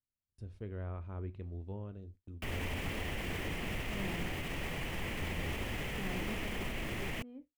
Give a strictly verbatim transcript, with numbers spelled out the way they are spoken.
to figure out how we can move on and do better. Yeah. Yeah.